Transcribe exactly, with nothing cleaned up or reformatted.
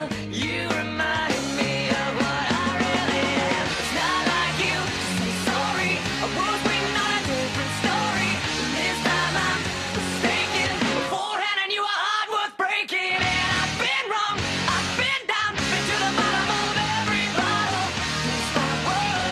You remind me of what I really am. It's not like you to say sorry. I was waiting on a different story. This time I'm mistaken. Beforehand I knew a heart was breaking. And I've been wrong, I've been down, been to the bottom of every bottle. This I was.